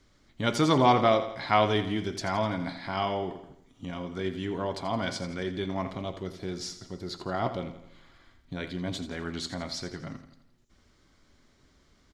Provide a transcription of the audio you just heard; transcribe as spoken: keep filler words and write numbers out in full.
You know, it says a lot about how they view the talent and how, you know, they view Earl Thomas, and they didn't want to put up with his with his crap, and you know, like you mentioned, they were just kind of sick of him.